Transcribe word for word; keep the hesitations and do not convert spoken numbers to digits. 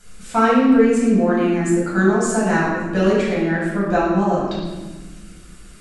Fine breezy morning as the Colonel set out with Billy Traynor for Belmullet.